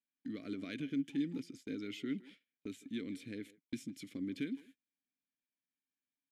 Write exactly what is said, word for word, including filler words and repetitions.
über alle weiteren Themen. Das ist sehr, sehr schön, dass ihr uns helft, Wissen zu vermitteln.